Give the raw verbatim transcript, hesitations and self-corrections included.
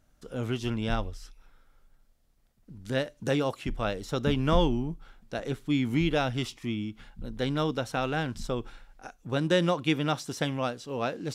originally ours. They, they occupy it. So they know that if we read our history, they know that's our land. So uh, when they're not giving us the same rights, all right, let's